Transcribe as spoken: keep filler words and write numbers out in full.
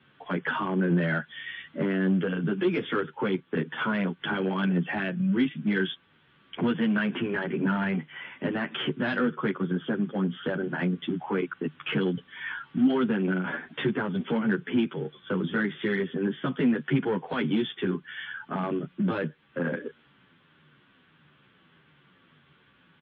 quite common there. And uh, the biggest earthquake that Taiwan has had in recent years was in nineteen ninety-nine, and that that earthquake was a seven point seven magnitude quake that killed more than uh, two thousand four hundred people. So it was very serious, and it's something that people are quite used to. Um, but uh,